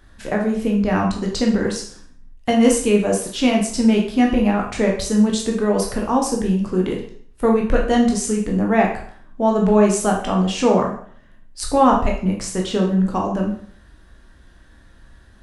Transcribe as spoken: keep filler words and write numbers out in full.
everything down to the timbers, and this gave us the chance to make camping out trips in which the girls could also be included, for we put them to sleep in the wreck, while the boys slept on the shore. Squaw picnics, the children called them.